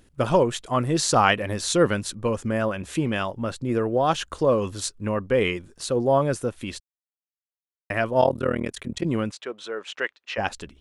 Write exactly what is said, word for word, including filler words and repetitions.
The host, on his side, and his servants, both male and female, must neither wash clothes nor bathe, so long as the feast. They have all during its continuance to observe strict chastity.